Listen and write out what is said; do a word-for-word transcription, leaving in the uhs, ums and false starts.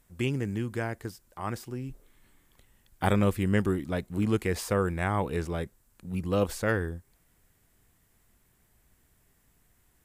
being the new guy, because honestly, I don't know if you remember, like, we look at Sir now as, like, we love Sir.